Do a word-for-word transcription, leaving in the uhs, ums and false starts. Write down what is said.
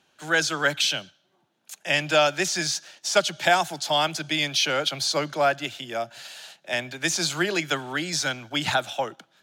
resurrection. And uh, this is such a powerful time to be in church. I'm so glad you're here. And this is really the reason we have hope.